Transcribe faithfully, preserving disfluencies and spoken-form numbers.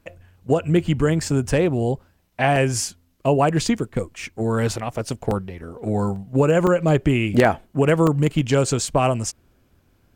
what Mickey brings to the table as a wide receiver coach or as an offensive coordinator or whatever it might be. Yeah. Whatever Mickey Joseph's spot on the